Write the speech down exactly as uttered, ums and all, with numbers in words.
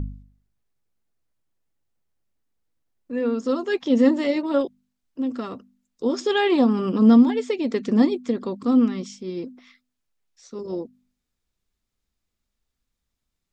でも、その時全然英語、なんか、オーストラリアも訛りすぎてて何言ってるかわかんないし、そう。